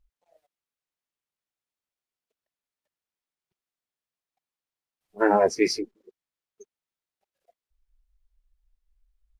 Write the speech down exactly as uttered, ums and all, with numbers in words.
Ah, sì, sì.